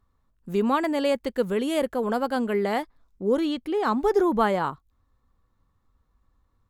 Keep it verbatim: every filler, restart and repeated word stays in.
விமான நிலையத்துக்கு வெளியே இருக்க உணவகங்கள்ல ஒரு இட்லி அம்பது ரூபாயா?